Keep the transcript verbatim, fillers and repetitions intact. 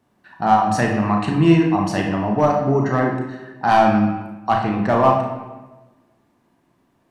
Uh, I'm saving on my commute, I'm saving on my work wardrobe. Um, I can go up